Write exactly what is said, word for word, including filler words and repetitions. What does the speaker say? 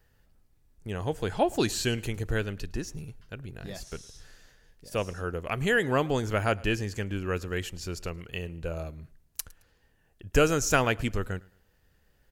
you know, hopefully, hopefully soon can compare them to Disney. That'd be nice, yes. but yes. still haven't heard of. I'm hearing rumblings about how Disney's going to do the reservation system, and um, it doesn't sound like people are going.